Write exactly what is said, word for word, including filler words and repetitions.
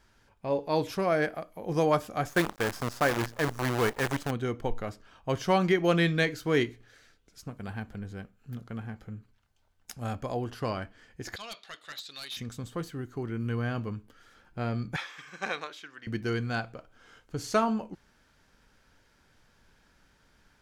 I'll I'll try. Although I th- I think this and say this every week, every time I do a podcast, I'll try and get one in next week. It's not going to happen, is it? Not going to happen. Uh, but I will try. It's kind of procrastination because I'm supposed to record a new album. Um, I should really be doing that, but for some